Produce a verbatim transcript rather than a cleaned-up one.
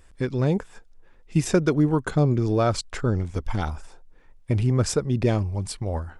At length he said that we were come to the last turn of the path, and he must set me down once more.